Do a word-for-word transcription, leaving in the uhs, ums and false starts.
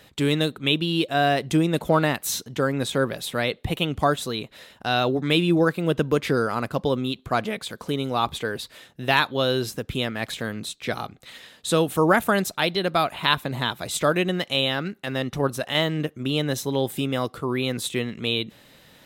Doing the maybe uh, doing the cornets during the service, right? Picking parsley, uh, maybe working with the butcher on a couple of meat projects or cleaning lobsters. That was the P M extern's job. So for reference, I did about half and half. I started in the A M, and then towards the end, me and this little female Korean student made